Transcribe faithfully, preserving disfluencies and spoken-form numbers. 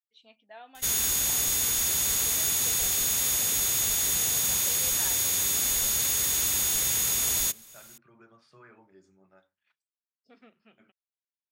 tinha que dar uma Quem sabe o problema sou eu mesmo, né.